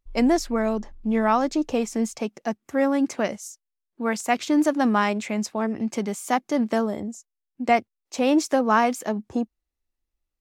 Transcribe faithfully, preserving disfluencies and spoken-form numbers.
In this world, neurology cases take a thrilling twist, where sections of the mind transform into deceptive villains that change the lives of people.